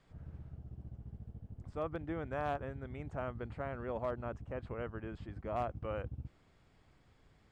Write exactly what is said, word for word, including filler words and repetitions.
So I've been doing that, and in the meantime I've been trying real hard not to catch whatever it is she's got, but